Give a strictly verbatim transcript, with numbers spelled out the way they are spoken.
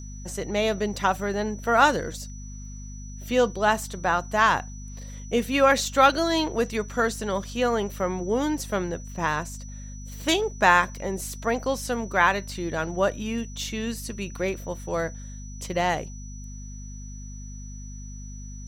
It may have been tougher than for others. Feel blessed about that. If you are struggling with your personal healing from wounds from the past, think back and sprinkle some gratitude on what you choose to be grateful for today.